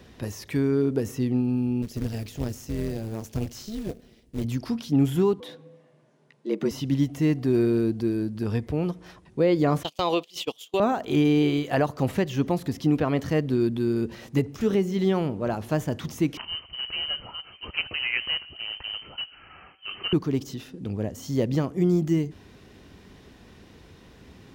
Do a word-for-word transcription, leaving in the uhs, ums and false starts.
parce que bah, c'est, une, c'est une réaction assez euh, instinctive, mais du coup qui nous ôte les possibilités de, de, de répondre. Ouais, il y a un certain repli sur soi, et alors qu'en fait, je pense que ce qui nous permettrait de, de, d'être plus résilients, voilà, face à toutes ces le collectif. Donc voilà, s'il y a bien une idée